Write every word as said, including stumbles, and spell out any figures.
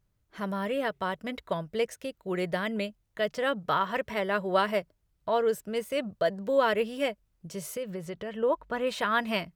हमारे apartment complex के कूड़ेदान में कचरा बाहर फैला हुआ है और उसमें से बदबू आ रही है जिससे विज़िटर लोग परेशान हैं।